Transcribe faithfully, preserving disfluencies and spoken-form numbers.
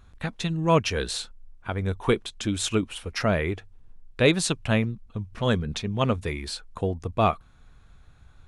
Captain Rogers, having equipped two sloops for trade, Davis obtained employment in one of these, called the Buck.